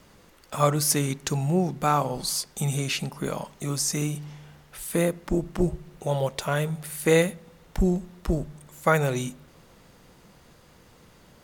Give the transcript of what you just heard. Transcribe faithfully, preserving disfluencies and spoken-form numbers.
how to say to move vowels in Haitian Creole. You'll say fe pou pou. One more time, fe pou pou. Finally,